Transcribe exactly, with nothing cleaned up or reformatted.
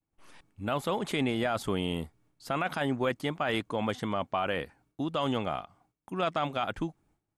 နောက်ဆုံးအခြေအနေအရဆိုရင်ဆန္ဒခံယူပွဲကျင်းပရေးကော်မရှင်မှာပါတဲ့ဦးတောင်းညွန့်ကကုလသမဂ္ဂအထူး